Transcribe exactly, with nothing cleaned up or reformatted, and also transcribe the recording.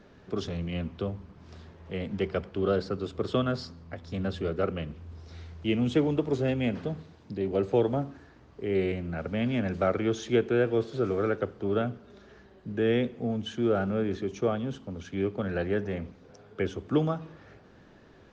procedimiento eh, de captura de estas dos personas aquí en la ciudad de Armenia. Y en un segundo procedimiento, de igual forma, eh, en Armenia, en el barrio siete de agosto, se logra la captura de un ciudadano de dieciocho años, conocido con el alias de Peso Pluma,